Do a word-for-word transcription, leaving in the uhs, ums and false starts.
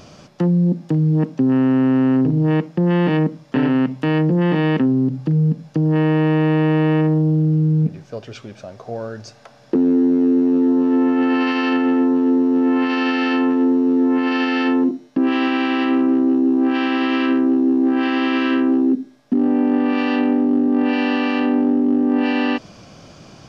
We do filter sweeps on chords.